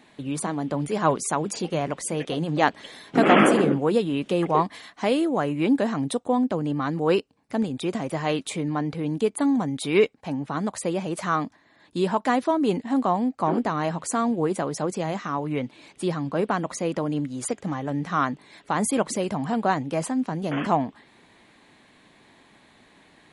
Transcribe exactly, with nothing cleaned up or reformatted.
雨傘運動之後首次嘅六四紀念日，香港支聯會一如既往喺維園舉行燭光悼念晚會。今年主題就係全民團結爭民主，平反六四一起撐。而學界方面，香港港大學生會就首次喺校園自行舉辦六四悼念儀式同埋論壇，反思六四同香港人嘅身份認同。